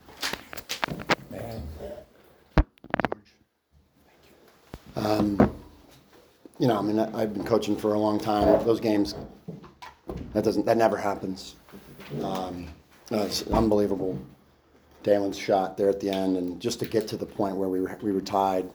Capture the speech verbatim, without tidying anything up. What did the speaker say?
Um, you know, I mean, I've been coaching for a long time. Those games, that doesn't, that never happens. Um, it's unbelievable. Dalen's shot there at the end, and just to get to the point where we were, we were tied,